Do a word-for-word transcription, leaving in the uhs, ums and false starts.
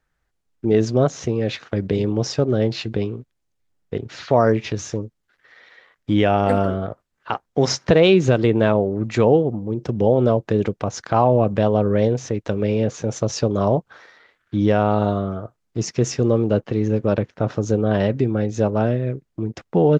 Mesmo assim, acho que foi bem emocionante, bem, bem forte, assim. E Eu, co- a, a- os três ali, né? O Joe, muito bom, né? O Pedro Pascal, a Bella Ramsey também é sensacional. E a. Esqueci o nome da atriz agora que tá fazendo a Abby, mas ela é muito boa